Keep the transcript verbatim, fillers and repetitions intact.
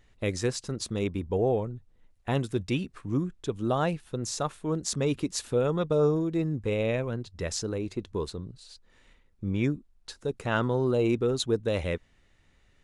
Existence may be born, and the deep root of life and sufferance make its firm abode in bare and desolated bosoms. Mute the camel labours with their heavy